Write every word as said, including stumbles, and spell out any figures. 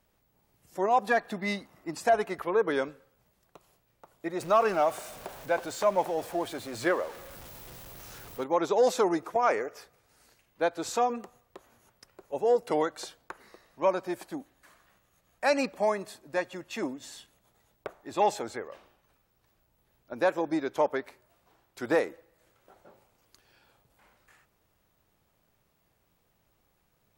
For an object to be in static equilibrium, it is not enough that the sum of all forces is zero. But what is also required, that the sum of all torques relative to any point that you choose is also zero. And that will be the topic today.